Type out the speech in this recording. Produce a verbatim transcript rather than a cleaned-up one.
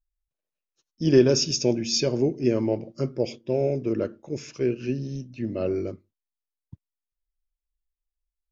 Il est l'assistant du cerveau et un membre important de la confrérie du Mal.